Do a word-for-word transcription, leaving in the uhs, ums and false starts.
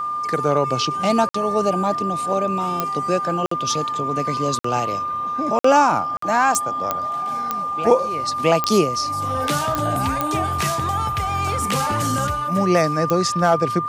Καρδαρόμπα σου. Ένα ξέρω εγώ δερμάτινο φόρεμα το οποίο έκανε όλο το σετ, ξέρω εγώ δέκα χιλιάδες δολάρια. Πολλά. Ναι, άστα τώρα. Βλακίες. Βλακίες. Μου λένε εδώ οι συνάδελφοι που